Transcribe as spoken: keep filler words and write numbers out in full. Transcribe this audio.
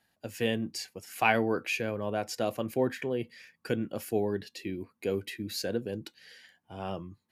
event with fireworks show and all that stuff. Unfortunately, couldn't afford to go to said event. Um,